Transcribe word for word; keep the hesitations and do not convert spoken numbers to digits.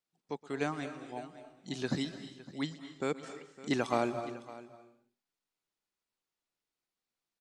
Poquelin est mourant, il rit, oui, peuple, il râle.